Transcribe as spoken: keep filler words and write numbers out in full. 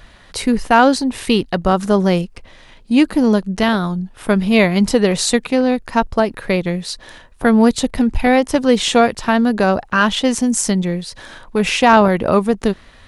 two thousand feet above the lake. You can look down from here into their circular cup-like craters, from which a comparatively short time ago ashes and cinders were showered over the